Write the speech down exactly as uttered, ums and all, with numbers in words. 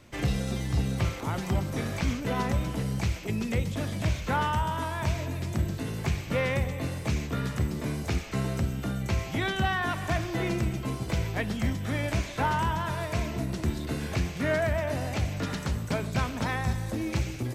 I'm walking through life in nature's disguise. Yeah. You laugh at me and you criticize. Yeah. 'Cause I'm happy